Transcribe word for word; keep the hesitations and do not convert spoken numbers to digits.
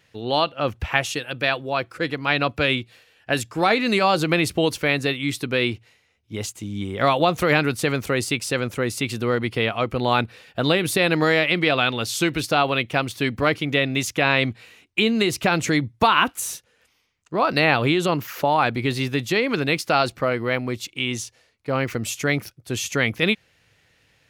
A lot of passion about why cricket may not be as great in the eyes of many sports fans that it used to be yesteryear. All right, one three hundred seven three six seven three six is the Ruby Kia open line. And Liam Santamaria, N B L analyst, superstar when it comes to breaking down this game in this country. But right now he is on fire because he's the G M of the Next Stars program, which is going from strength to strength. And he